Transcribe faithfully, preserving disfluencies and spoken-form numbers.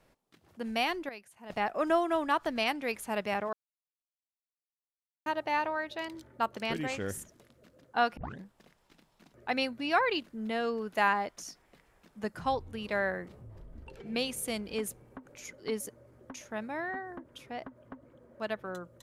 The mandrakes had a bad... Oh, no, no, not the mandrakes had a bad origin. Had a bad origin? Not the mandrakes? Pretty sure. Okay. I mean, we already know that the cult leader, Mason, is... Tr is Tremor? Tre whatever